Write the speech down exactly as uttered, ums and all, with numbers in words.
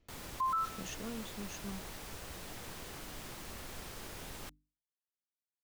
Смешно, не смешно.